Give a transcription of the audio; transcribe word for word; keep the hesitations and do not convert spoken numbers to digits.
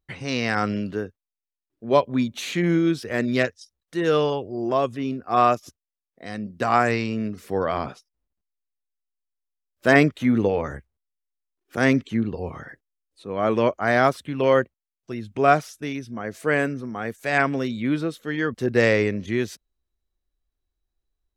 hand what we choose, and yet still loving us and dying for us. Thank you, Lord. Thank you, Lord. So I, lo- I ask you, Lord, please bless these, my friends and my family. Use us for your today in Jesus'